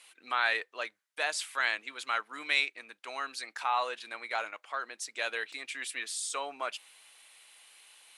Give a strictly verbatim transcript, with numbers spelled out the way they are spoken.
my like best friend. He was my roommate in the dorms in college, and then we got an apartment together. He introduced me to so much